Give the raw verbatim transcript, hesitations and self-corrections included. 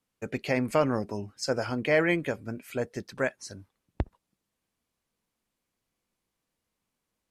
It became vulnerable, so the Hungarian government fled to Debrecen.